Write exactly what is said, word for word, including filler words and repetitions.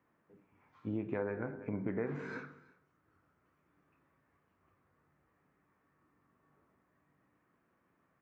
ये क्या रहेगा, इम्पीडेंस